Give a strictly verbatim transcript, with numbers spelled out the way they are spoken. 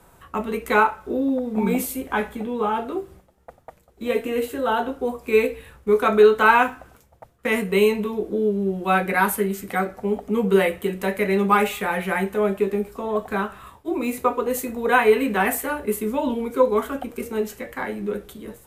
aplicar o mist aqui do lado e aqui deste lado, porque meu cabelo tá perdendo o, a graça de ficar com, no black, ele tá querendo baixar já, então aqui eu tenho que colocar o mist para poder segurar ele e dar essa, esse volume que eu gosto aqui, porque senão ele fica caído aqui, assim.